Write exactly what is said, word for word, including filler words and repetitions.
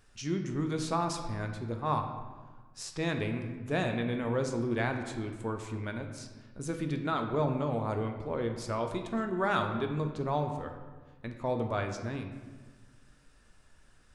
Ju drew the saucepan to the hob, standing then in an irresolute attitude for a few minutes. As if he did not well know how to employ himself, he turned round and looked at Oliver, and called him by his name.